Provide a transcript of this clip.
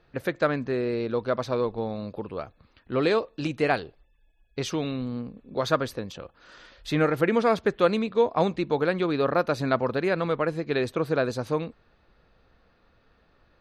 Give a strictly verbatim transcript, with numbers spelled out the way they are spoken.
perfectamente lo que ha pasado con Courtois. Lo leo literal. Es un WhatsApp extenso. Si nos referimos al aspecto anímico, a un tipo que le han llovido ratas en la portería, no me parece que le destroce la desazón